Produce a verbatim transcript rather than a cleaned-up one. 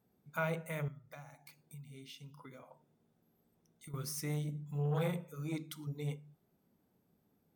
I am back in Haitian Creole. You will say, Mwen retourné.